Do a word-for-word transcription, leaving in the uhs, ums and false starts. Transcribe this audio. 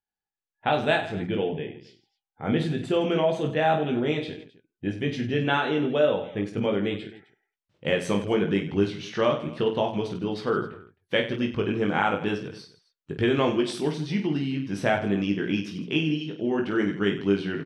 How's that for the good old days? I mentioned that Tillman also dabbled in ranching. This venture did not end well, thanks to Mother Nature. At some point, a big blizzard struck and killed off most of Bill's herd, effectively putting him out of business. Depending on which sources you believe, this happened in either eighteen eighty or during the Great Blizzard